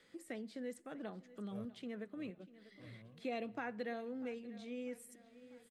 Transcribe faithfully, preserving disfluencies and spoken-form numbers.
sente nesse padrão, tipo, não tinha a ver comigo. Uhum. Que era um padrão meio de